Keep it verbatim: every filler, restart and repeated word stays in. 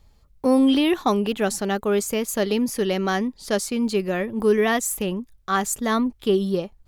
উংগলীৰ সংগীত ৰচনা কৰিছে ছলিম ছুলেমান, শচীন জিগৰ, গুলৰাজ সিং, আছলাম কেয়ীয়ে।